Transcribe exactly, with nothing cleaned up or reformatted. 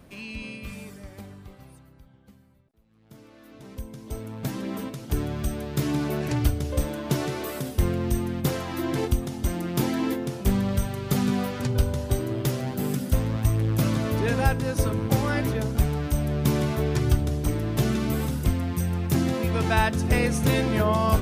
Did I disappoint you? Leave a bad taste in your